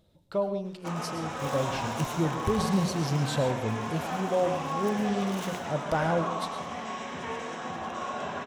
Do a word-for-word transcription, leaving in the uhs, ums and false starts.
going into liquidation, if your business is insolvent, if you are worrying about